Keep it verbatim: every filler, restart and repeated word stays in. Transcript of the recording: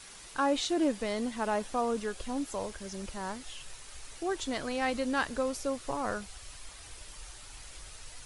I should have been had I followed your counsel, Cousin Cash. Fortunately, I did not go so far.